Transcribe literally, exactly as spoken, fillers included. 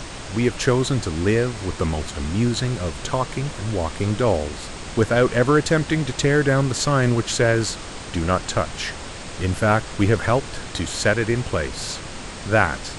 We have chosen to live with the most amusing of talking and walking dolls, without ever attempting to tear down the sign which says, "Do not touch." In fact, we have helped to set it in place. That